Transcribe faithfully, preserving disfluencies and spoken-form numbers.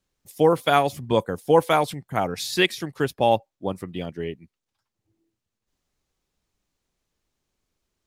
Four fouls from Booker, four fouls from Crowder, six from Chris Paul, one from DeAndre Ayton.